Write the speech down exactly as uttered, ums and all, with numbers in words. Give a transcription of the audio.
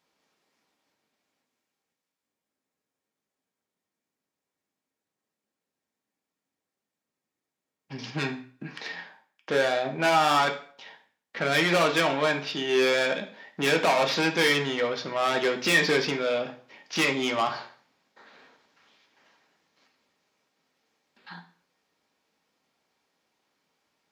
对，那可能遇到这种问题，你的导师对于你有什么有建设性的建议吗？